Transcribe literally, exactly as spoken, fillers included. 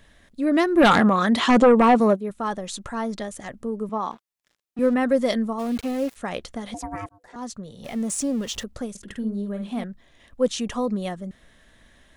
You remember, Armand, how the arrival of your father surprised us at Bougival. You remember the involuntary fright that his arrival caused me, and the scene which took place between you and him, which you told me of in...